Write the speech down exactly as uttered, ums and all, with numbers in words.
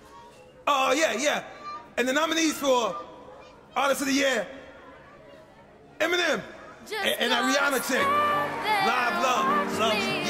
Oh, uh, yeah, yeah. And the nominees for Artist of the Year, Eminem and, and that Rihanna chick. Live Love. Love.